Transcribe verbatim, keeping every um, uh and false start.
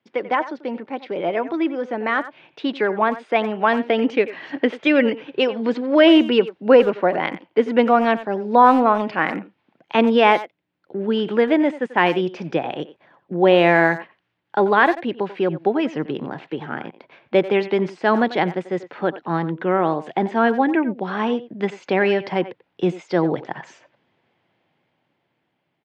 That's what's being perpetuated. I don't believe it was a math teacher once saying one thing to a student. It was way, be, way before then. This has been going on for a long, long time. And yet, we live in this society today where a lot of people feel boys are being left behind, that there's been so much emphasis put on girls. And so I wonder why the stereotype is still with us.